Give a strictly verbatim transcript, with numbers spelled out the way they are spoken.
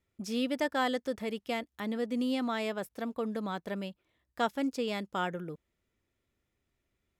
ജീവിതകാലത്തു ധരിക്കാൻ അനുവദനീയമായ വസ്ത്രം കൊണ്ടു മാത്രമേ കഫൻ ചെയ്യാൻ പാടുള്ളൂ